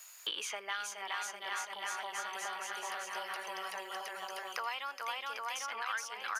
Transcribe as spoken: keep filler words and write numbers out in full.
Iisa lang ang naranasan ko. So I don't think it's an argument.